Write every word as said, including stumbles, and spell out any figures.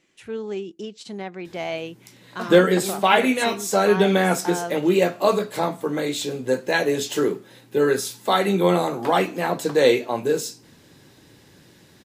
truly each and every day. Um, there is fighting outside of Damascus, of, and we have other confirmation that that is true. There is fighting going on right now today on this